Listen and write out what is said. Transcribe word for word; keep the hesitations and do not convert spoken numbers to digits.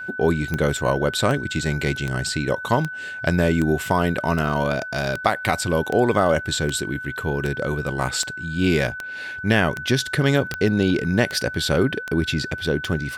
or you can go to our website, which is engaging I C dot com, and there you will find on our uh, back catalogue all of our episodes that we've recorded over the last year. Now, just coming up in the next episode, which is episode twenty-four,